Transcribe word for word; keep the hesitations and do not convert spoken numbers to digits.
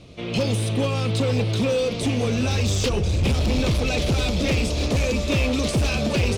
Whole squad turn the club to a light show. Hopping up for like five days. Everything looks sideways.